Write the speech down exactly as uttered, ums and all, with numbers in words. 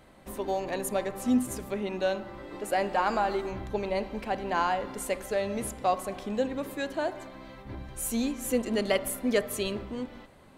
Die Lieferung eines Magazins zu verhindern, das einen damaligen prominenten Kardinal des sexuellen Missbrauchs an Kindern überführt hat? Sie sind in den letzten Jahrzehnten